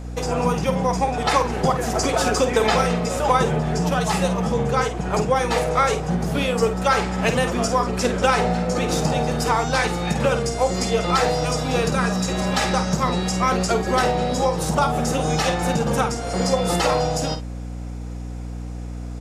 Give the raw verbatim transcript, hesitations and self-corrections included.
When I was younger, homie told me what this bitch and could then wine this fight. Try set up a guy and why was I fear a guy and everyone can die. Bitch nigga tell lies, blood open your eyes and realize it's things that come on a run. We won't stop until we get to the top. We won't stop until